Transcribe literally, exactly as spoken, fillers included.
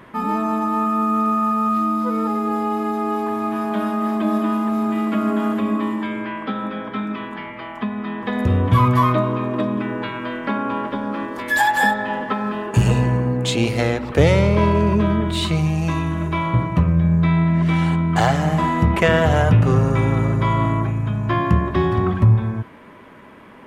De repente acabou.